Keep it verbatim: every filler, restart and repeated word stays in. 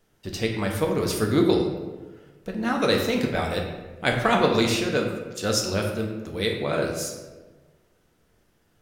to take my photos for Google. But now that I think about it, I probably should have just left them the way it was.